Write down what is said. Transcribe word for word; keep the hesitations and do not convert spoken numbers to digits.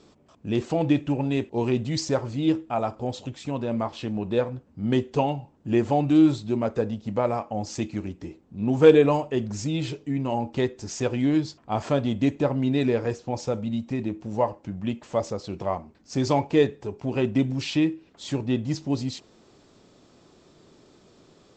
Les fonds détournés auraient dû servir à la construction d'un marché moderne, mettant les vendeuses de Matadi Kibala en sécurité. Nouvel Élan exige une enquête sérieuse afin de déterminer les responsabilités des pouvoirs publics face à ce drame. Ces enquêtes pourraient déboucher sur des dispositions